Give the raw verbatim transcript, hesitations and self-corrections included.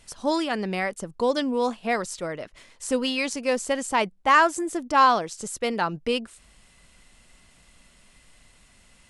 wholly on the merits of Golden Rule Hair Restorative. So we years ago set aside thousands of dollars to spend on big